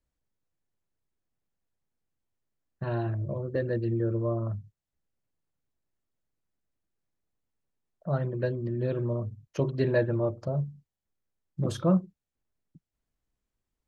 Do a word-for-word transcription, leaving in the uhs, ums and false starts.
Ha, onu ben de dinliyorum ha. Aynı ben dinliyorum ha. Çok dinledim hatta. Başka?